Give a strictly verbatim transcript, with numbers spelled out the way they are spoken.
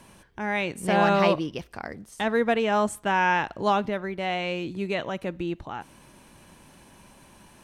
All right. So they won Hy-Vee gift cards. Everybody else that logged every day, you get like a B plus.